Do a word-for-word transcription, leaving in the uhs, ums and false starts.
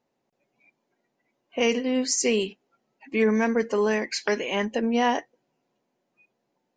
Hey Lucy, have you remembered the lyrics for the anthem yet?